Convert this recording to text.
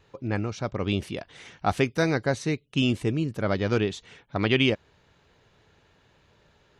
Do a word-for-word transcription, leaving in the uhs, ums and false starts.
na nosa provincia. Afectan a case quince mil traballadores, a maioría